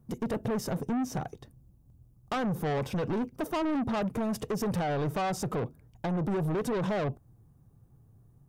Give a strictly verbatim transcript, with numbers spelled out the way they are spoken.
it a place of insight. Unfortunately, the following podcast is entirely farcical and will be of little help